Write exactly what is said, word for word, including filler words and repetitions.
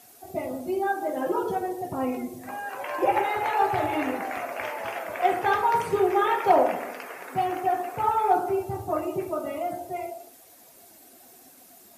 Perdidas de la lucha en este país. Y en eso lo tenemos. Estamos sumando desde todos los tintes políticos de este